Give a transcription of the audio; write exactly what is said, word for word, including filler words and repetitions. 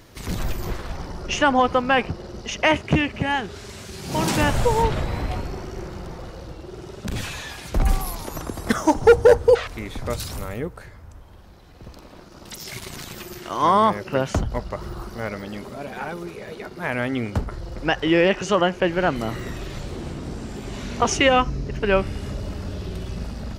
És nem haltam meg! És egy kill kell! Norberto! Ki is használjuk. Ah, persze. Hoppa, merre menjünk? Merre menjünk? Jöjjek az aranyfegyveremmel? Ah, szia! Itt vagyok!